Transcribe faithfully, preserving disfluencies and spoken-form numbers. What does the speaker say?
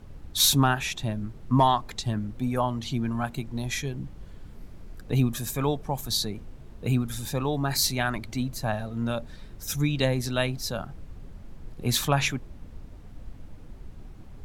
smashed him, marked him beyond human recognition, that he would fulfill all prophecy, that he would fulfill all messianic detail, and that three days later his flesh would